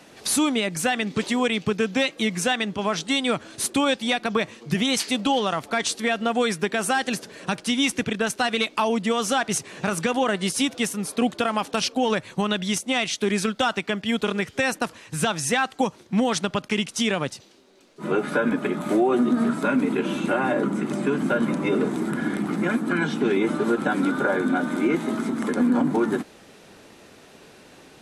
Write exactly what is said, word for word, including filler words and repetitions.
В сумме экзамен по теории ПДД и экзамен по вождению стоят якобы двести долларов. В качестве одного из доказательств активисты предоставили аудиозапись разговора одесситки с инструктором автошколы. Он объясняет, что результаты компьютерных тестов за взятку можно подкорректировать. Вы сами приходите, сами решаете, все сами делаете. Единственное, что если вы там неправильно ответите, все равно будет.